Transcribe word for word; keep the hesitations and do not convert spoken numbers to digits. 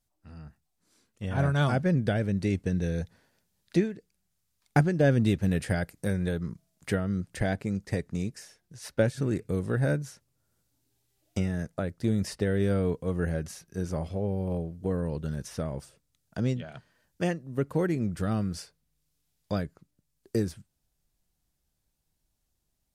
Mm. Yeah, I don't know. I've been diving deep into, dude. I've been diving deep into track into drum tracking techniques, especially overheads, and like doing stereo overheads is a whole world in itself. I mean, yeah. man, recording drums like is